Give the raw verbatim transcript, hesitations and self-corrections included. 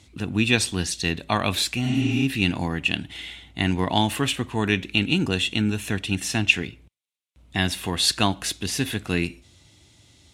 that we just listed are of Scandinavian origin, and were all first recorded in English in the thirteenth century. As for skulk specifically,